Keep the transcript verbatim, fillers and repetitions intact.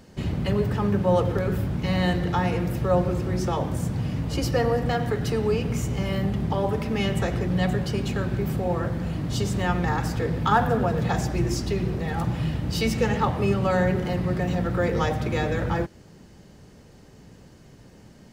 And we've come to Bulletproof, and I am thrilled with the results. She's been with them for two weeks, and all the commands I could never teach her before, she's now mastered. I'm the one that has to be the student now. She's going to help me learn, and we're going to have a great life together. I